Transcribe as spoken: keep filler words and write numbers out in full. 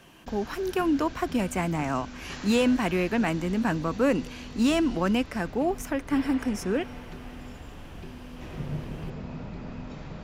환경도 파괴하지 않아요. 이엠 발효액을 만드는 방법은 이엠 원액하고 설탕 한 큰술,